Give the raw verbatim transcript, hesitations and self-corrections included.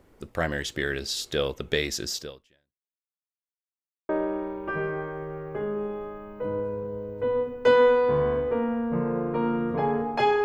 the primary spirit is still, the bass is still Jen.